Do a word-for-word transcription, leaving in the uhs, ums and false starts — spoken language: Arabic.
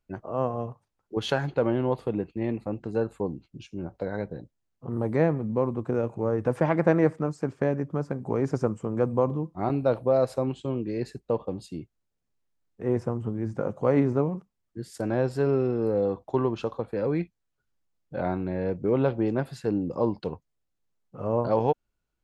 اه اه. والشاحن ثمانين واط في الاتنين، فانت زي الفل مش محتاج حاجه تاني. اما جامد برضو كده كويس. طب في حاجة تانية في نفس الفئة دي مثلا كويسة، سامسونجات برضو؟ عندك بقى سامسونج ايه ستة وخمسين، ايه سامسونج اس ده كويس ده برضو؟ لسه نازل، آه، كله بيشكر فيه قوي، يعني بيقول لك بينافس الالترا، اه. او هو